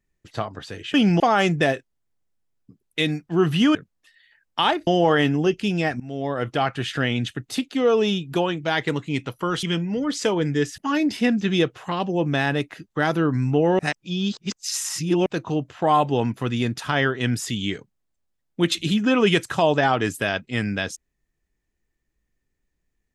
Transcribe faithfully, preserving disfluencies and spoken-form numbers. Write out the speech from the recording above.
conversation. I find that in reviewing, I'm more in looking at more of Doctor Strange, particularly going back and looking at the first, even more so in this, find him to be a problematic, rather moral, ethical problem for the entire M C U, which he literally gets called out as that in this.